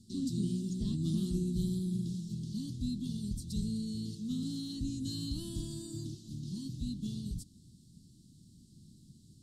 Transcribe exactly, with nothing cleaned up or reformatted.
voicemails dot com. Happy birthday, Marina. Happy birthday.